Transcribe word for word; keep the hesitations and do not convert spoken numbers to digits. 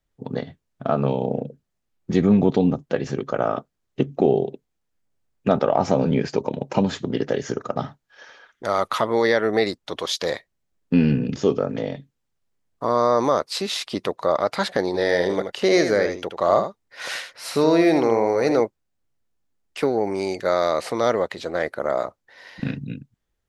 もうね、あの、自分ごとになったりするから、結構、なんだろう、朝のニュースとかも楽しく見れたりするかな。あー、株をやるメリットとして。うん、そうだね。ああ、まあ、知識とか、あ、確かにね、今、経済とか、そういうのへの興味がそんなあるわけじゃないから、うん